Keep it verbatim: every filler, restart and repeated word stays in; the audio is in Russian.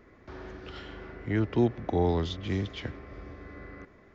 ютуб голос дети